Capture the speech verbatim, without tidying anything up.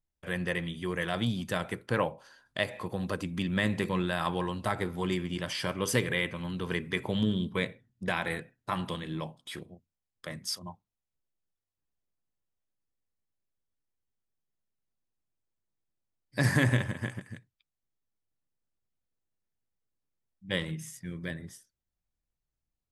rendere migliore la vita, che però, ecco, compatibilmente con la volontà che volevi di lasciarlo segreto, non dovrebbe comunque dare tanto nell'occhio, penso, no? Benissimo, benissimo.